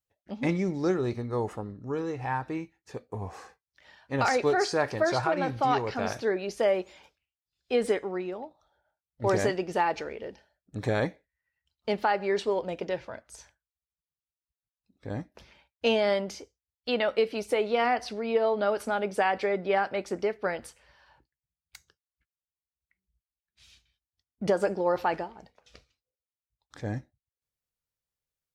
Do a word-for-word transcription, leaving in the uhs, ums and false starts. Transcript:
Mm-hmm. And you literally can go from really happy to, oh, in a All split right, first, second. First, so how when do you the thought deal with comes that? through, you say, is it real or okay. is it exaggerated? Okay. In five years, will it make a difference? Okay. And, you know, if you say, yeah, it's real. No, it's not exaggerated. Yeah, it makes a difference. Does it glorify God? Okay.